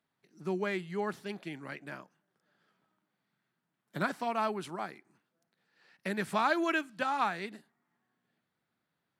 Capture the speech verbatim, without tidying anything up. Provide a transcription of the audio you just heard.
the way you're thinking right now. And I thought I was right. And if I would have died